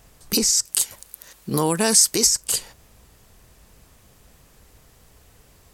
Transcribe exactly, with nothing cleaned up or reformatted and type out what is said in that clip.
Spisk. Når det er spisk,